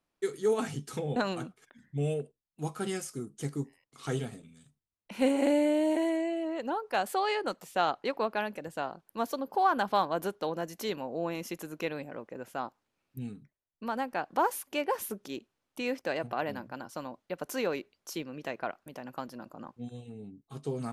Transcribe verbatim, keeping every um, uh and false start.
よ弱いと、あ、うん。もう分かりやすく客入らへんね。へえ、なんかそういうのってさ、よくわからんけどさ、まあそのコアなファンはずっと同じチームを応援し続けるんやろうけどさ、うん。まあなんかバスケが好きっていう人はやっぱあれなんうん。かな、そのやっぱ強いチーム見たいからみたいな感じなんかな。うん。あと、なん